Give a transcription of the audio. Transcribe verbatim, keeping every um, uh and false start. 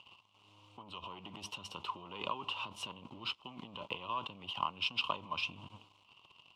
Unser heutiges Tastaturlayout hat seinen Ursprung in der Ära der mechanischen Schreibmaschinen.